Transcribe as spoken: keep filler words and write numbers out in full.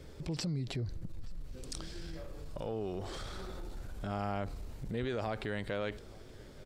People to meet you. Oh, uh, maybe the hockey rink. I like